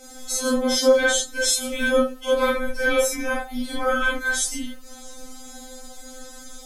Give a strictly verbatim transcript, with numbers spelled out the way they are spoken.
Los hombres destruyeron totalmente la ciudad y llevaron al castillo.